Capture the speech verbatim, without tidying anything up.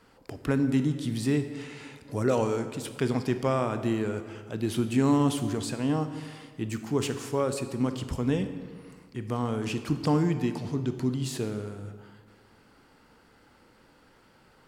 Pour plein de délits qu'ils faisaient, ou alors euh, qui ne se présentaient pas à des, euh, à des audiences ou j'en sais rien, et du coup à chaque fois c'était moi qui prenais, et ben euh, j'ai tout le temps eu des contrôles de police. Euh,